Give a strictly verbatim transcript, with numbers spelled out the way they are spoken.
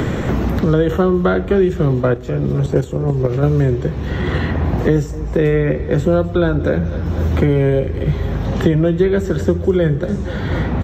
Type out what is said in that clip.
La Dieffenbachia, Dieffenbachia, no sé su nombre realmente. Este es una planta que si no llega a ser suculenta,